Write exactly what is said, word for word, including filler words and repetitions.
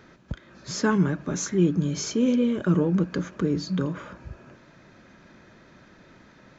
самая последняя серия роботов поездов